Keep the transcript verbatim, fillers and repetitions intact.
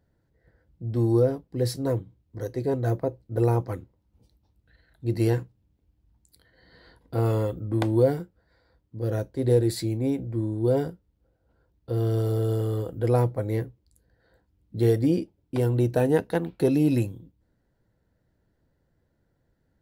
dua plus enam. Berarti kan dapat delapan. Gitu ya. Uh, dua berarti dari sini dua uh, delapan ya. Jadi yang ditanyakan keliling.